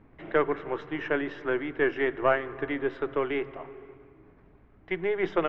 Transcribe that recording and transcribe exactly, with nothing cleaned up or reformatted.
Kakor smo slišali, slavite že dvaintrideseto leto. Ti dnevi so